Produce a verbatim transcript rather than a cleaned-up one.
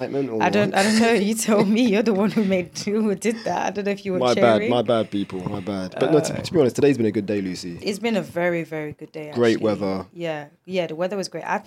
Or I don't. I don't know. You tell me. You're the one who made who did that. I don't know if you were. My cheering. bad. My bad, people. My bad. But uh, no, to, to be honest, today's been a good day, Lucy. It's been a very, very good day. Great actually. weather. Yeah, yeah. The weather was great. I